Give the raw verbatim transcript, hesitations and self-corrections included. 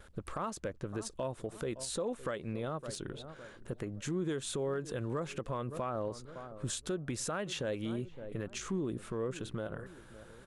The prospect of this awful fate so frightened the officers that they drew their swords and rushed upon Files, who stood beside Shaggy in a truly ferocious manner.